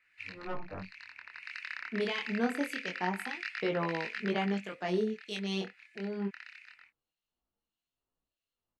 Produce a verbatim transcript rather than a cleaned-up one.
Un montón. Mira, no sé si te pasa, pero mira, nuestro país tiene un